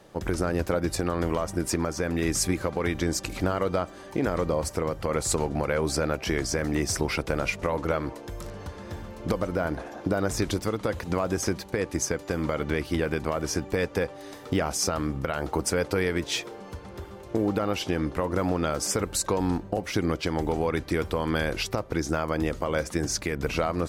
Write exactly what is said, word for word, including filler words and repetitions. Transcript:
Priznanje tradicionalnim vlasnicima zemlje iz svih aboriđinskih naroda i naroda ostrva Toresovog Moreuza, na čijoj zemlji slušate naš program. Dobar dan, danas je četvrtak, dvadeset peti septembar dve hiljade dvadeset pete. Ja sam Branko Cvetojević. U današnjem programu na srpskom opširno ćemo govoriti o tome šta priznavanje palestinske državnosti